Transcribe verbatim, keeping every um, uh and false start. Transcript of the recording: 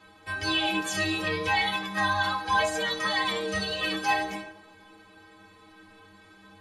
年轻人啊，我想问一问。